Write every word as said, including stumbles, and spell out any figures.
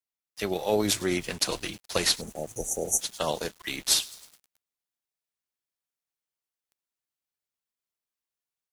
It will always read until the placement of the full cell it reads.